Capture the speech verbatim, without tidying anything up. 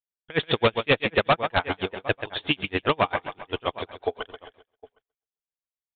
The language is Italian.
Presso qualsiasi tabaccaio è possibile trovare tutto ciò che occorre.